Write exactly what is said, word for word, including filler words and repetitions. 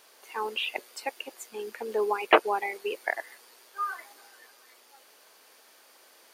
The township took its name from the Whitewater River.